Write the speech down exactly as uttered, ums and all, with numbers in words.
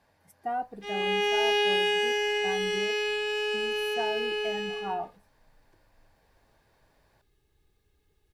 Está protagonizada por Dick Van Dyke y Sally Ann Howes.